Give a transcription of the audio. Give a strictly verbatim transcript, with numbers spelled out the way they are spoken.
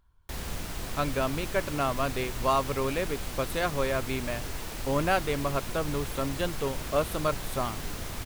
ਹੰਗਾਮੀ ਘਟਨਾਵਾਂ ਦੇ ਵਾਵਰੋਲੇ ਵਿਚ ਫਸਿਆ ਹੋਇਆ ਵੀ ਮੈਂ ਉਹਨਾਂ ਦੇ ਮਹੱਤਵ ਨੂੰ ਸਮਝਣ ਤੋਂ ਅਸਮਰਥ ਸਾਂ.